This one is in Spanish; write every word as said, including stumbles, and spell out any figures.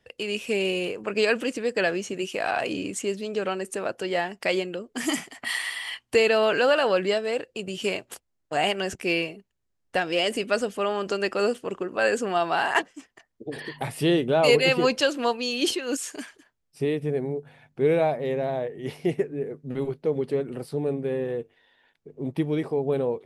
Y dije, porque yo al principio que la vi sí dije, ay, si es bien llorón este vato ya cayendo. Pero luego la volví a ver y dije, bueno, es que también sí pasó por un montón de cosas por culpa de su mamá. Así, claro, porque Tiene sí, muchos mommy issues. sí, tiene mu- pero era, era, y me gustó mucho el resumen de, un tipo dijo, bueno,